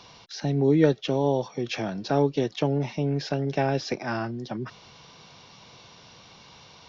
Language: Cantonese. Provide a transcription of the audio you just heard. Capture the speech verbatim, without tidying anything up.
細妹約左我去長洲嘅中興新街食晏飲下